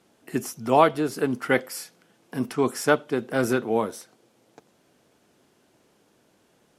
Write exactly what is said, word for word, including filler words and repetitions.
its dodges and tricks, and to accept it as it was.